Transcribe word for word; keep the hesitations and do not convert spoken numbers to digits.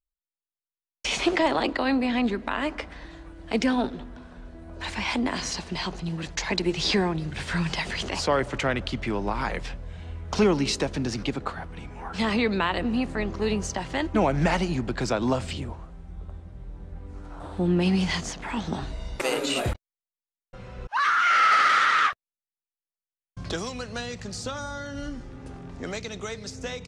Do you think I like going behind your back? I don't. But if I hadn't asked stuff and help, then you would have tried to be the hero and you would have ruined everything. Sorry for trying to keep you alive. Clearly, Stefan doesn't give a crap anymore. Now you're mad at me for including Stefan? No, I'm mad at you because I love you. Well, maybe that's the problem. Bitch. To whom it may concern, you're making a great mistake.